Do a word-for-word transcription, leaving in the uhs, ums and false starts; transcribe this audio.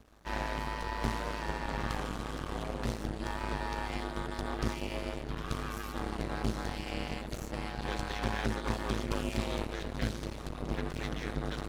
Just even as the numbers run through, just continue, just